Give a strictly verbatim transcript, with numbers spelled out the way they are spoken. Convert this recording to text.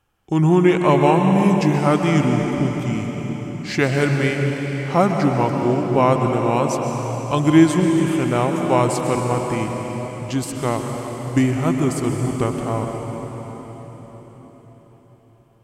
انہوں نے عوام میں جہادی روح پھونکی۔ شہر میں ہر جمعہ کو بعد نماز انگریزوں کے خلاف باز فرماتے، جس کا بے حد اثر ہوتا تھا۔